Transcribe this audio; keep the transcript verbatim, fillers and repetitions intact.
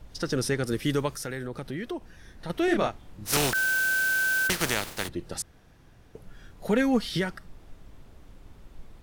人たちの生活にフィードバックされるのかというと、例えば臓器であったりといった、これを飛躍